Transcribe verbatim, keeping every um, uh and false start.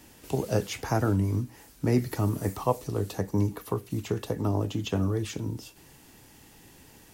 etch patterning may become a popular technique for future technology generations.